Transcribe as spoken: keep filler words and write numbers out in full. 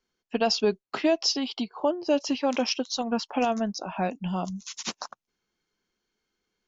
für das wir kürzlich die grundsätzliche Unterstützung des Parlaments erhalten haben.